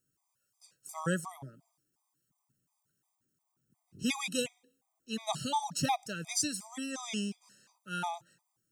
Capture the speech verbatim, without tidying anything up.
for everyone. Here we get in the whole chapter, this is really uh,